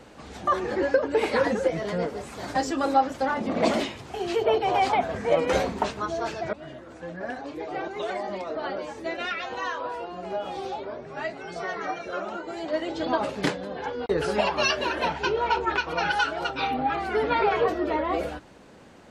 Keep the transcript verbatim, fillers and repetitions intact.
شوف الله بصراحه جيبي ما شاء الله. سناء